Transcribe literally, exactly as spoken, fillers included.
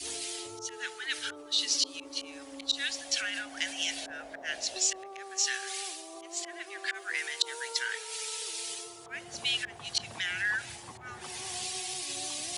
so that when it publishes to YouTube, it shows the title and the info for that specific episode, instead of your cover image every time. Why does being on YouTube matter? Well,